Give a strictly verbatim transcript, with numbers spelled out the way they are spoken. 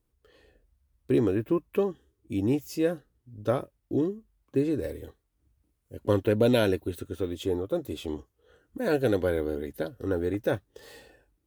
Prima di tutto inizia da un desiderio. E quanto è banale questo che sto dicendo, tantissimo, ma è anche una verità, una verità.